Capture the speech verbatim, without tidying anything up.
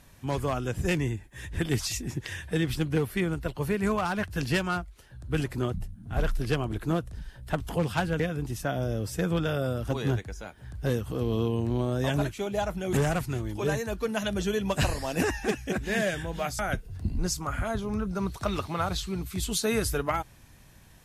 الموضوع الثاني اللي اللي باش نبداو فيه وننطلقوا فيه اللي هو علاقه الجامعه بالكنوت، علاقه الجامعه بالكنوت. تحب تقول حاجه لهذا انت استاذ ولا خدنا؟ هذاك صاحبي يعني شو اللي يعرفنا وين يعرفنا وين قول علينا كنا احنا مجهولين المقر معناها. لا مو بعد ساعات نسمع حاجه ونبدا متقلق ما نعرفش وين في سوسه ياسر